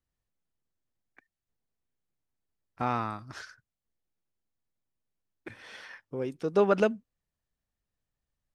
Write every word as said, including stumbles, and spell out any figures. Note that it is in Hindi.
हाँ। वही तो तो मतलब